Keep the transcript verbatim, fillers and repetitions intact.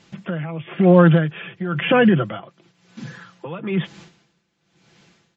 the House floor that you're excited about? Well, let me